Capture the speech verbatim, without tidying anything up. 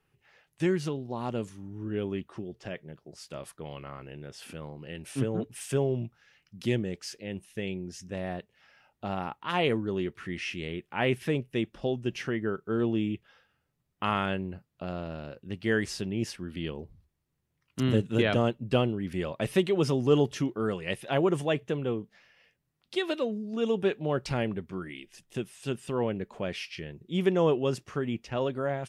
there's a lot of really cool technical stuff going on in this film, and film mm-hmm. film gimmicks and things that uh, I really appreciate. I think they pulled the trigger early on uh, the Gary Sinise reveal, mm, the, the yeah. Dunn, Dunn reveal. I think it was a little too early. I, th- I would have liked them to give it a little bit more time to breathe, to, to throw into question, even though it was pretty telegraphed.